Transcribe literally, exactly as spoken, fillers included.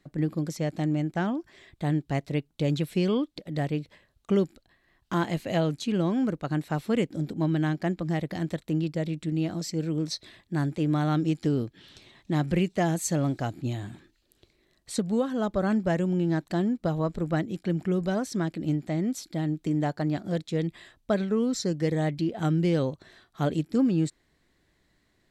pendukung kesehatan mental, dan Patrick Dangerfield dari klub A F L Geelong merupakan favorit untuk memenangkan penghargaan tertinggi dari dunia Aussie Rules nanti malam itu. Nah, berita selengkapnya. Sebuah laporan baru mengingatkan bahwa perubahan iklim global semakin intens dan tindakan yang urgent perlu segera diambil. Hal itu menyusul